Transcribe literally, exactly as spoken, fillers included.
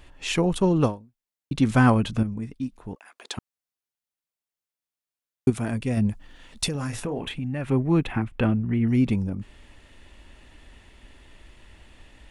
Short or long, he devoured them with equal appetite. Over again, till I thought he never would have done rereading them.